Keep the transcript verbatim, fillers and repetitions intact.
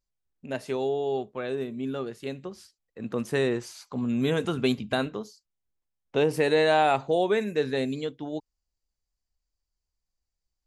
Nació por ahí de mil novecientos, entonces, como en mil novecientos veinte y tantos. Entonces él era joven, desde niño tuvo